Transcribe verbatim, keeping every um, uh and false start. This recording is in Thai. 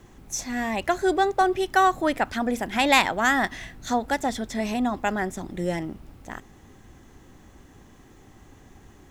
ใช่ก็คือเบื้องต้นพี่ก็คุยกับทางบริษัทให้แหละว่าเขาก็จะชดเชยให้น้องประมาณสองเดือนจ้ะ